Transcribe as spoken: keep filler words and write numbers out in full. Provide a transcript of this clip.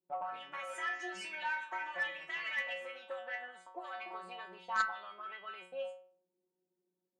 Il passaggio sull'alta moralità era riferito a Berlusconi, così lo diciamo all'onorevole Sisto.